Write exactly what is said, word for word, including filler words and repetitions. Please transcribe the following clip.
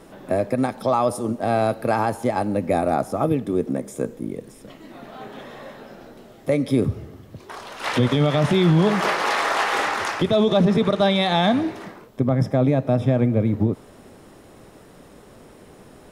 uh, kena klaus uh, kerahasiaan negara. So I will do it next thirty years. Thank you. Baik, terima kasih Ibu. Kita buka sesi pertanyaan. Terima kasih sekali atas sharing dari Ibu.